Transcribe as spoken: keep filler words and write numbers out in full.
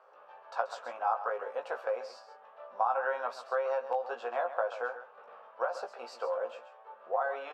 touchscreen operator interface, monitoring of spray head voltage and air pressure, recipe storage, wire